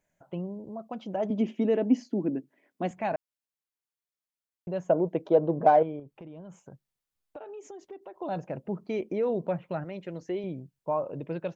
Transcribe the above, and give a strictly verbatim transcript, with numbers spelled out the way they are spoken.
Tem uma quantidade de filler absurda. Mas, cara, dessa luta que é do Guy criança, pra mim são espetaculares, cara. Porque eu, particularmente, eu não sei qual... Depois eu quero